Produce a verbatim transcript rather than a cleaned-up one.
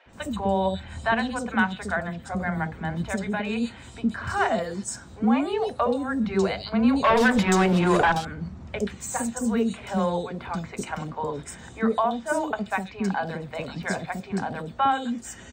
The goal, that is what the Master Gardener program recommends to everybody, because when you overdo it, when you overdo and you um, excessively kill with toxic chemicals, you're also affecting other things. You're affecting other bugs,